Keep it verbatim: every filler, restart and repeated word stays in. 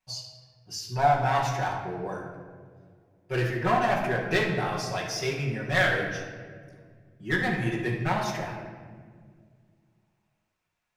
the small mousetrap will work. But if you're going after a big mouse, like saving your marriage, you're going to need a big mousetrap.